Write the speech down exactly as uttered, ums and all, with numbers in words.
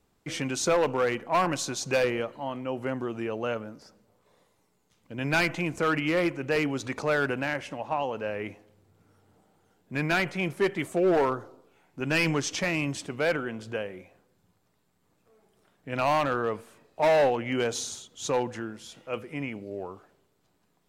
to celebrate Armistice Day on November the eleventh. And in nineteen thirty-eight, the day was declared a national holiday. And in nineteen fifty-four, the name was changed to Veterans Day in honor of all U S soldiers of any war.